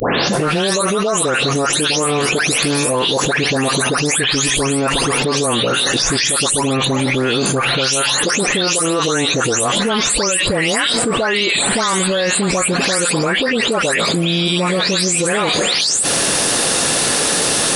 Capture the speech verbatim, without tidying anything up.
Wrażenie bardzo dobre, to znaczy, że taki film o, o takiej tematyce ludzi powinna po prostu oglądać. Jeśli to pogląd niby rozszerzać, to to się bardzo dobra inicjatywa. Znam polecenia, tutaj sam, że film taki tylko dokumentu, więc dlatego. I mam jakieś wygrające.